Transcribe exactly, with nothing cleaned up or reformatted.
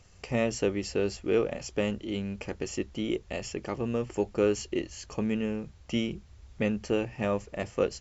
care services will expand in capacity as the government focuses its community mental health efforts